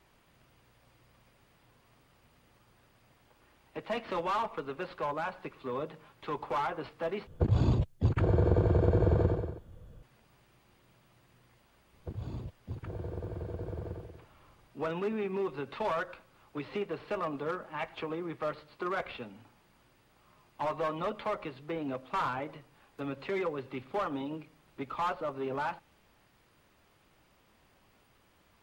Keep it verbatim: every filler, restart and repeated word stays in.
It takes a while for the viscoelastic fluid to acquire the steady When we remove the torque, we see the cylinder actually reverse its direction. Although no torque is being applied, the material is deforming because of the elastic